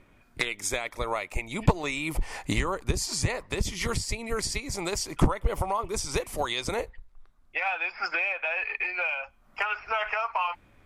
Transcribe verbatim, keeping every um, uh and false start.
Exactly right. Can you believe you're? This is it. This is your senior season. This, correct me if I'm wrong, this is it for you, isn't it? Yeah, this is it. It uh, kind of snuck up on